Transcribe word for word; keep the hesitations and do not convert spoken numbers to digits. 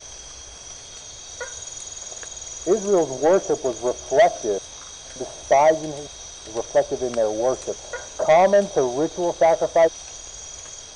Israel's worship was reflective. Despising his reflective in their worship. Common to ritual sacrifice